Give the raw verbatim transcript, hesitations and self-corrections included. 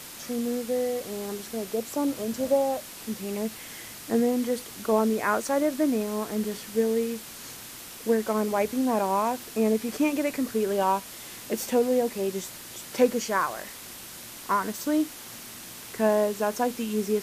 to remove it, and I'm just going to dip some into the container and then just go on the outside of the nail and just really work on wiping that off. And if you can't get it completely off, it's totally okay. Just take a shower, honestly, because that's like the easiest